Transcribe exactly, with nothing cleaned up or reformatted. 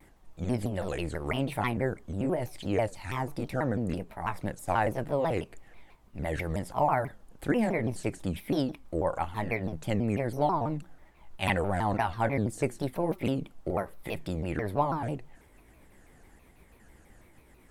Using the laser rangefinder, U S G S has determined the approximate size of the lake. Measurements are three hundred sixty feet, or one hundred ten meters long, and around one hundred sixty-four feet, or fifty meters wide.